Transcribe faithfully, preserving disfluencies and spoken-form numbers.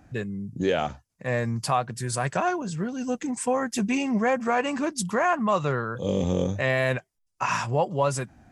and yeah. And Talkatoo's like, I was really looking forward to being Red Riding Hood's grandmother. Uh-huh. And uh, what was it?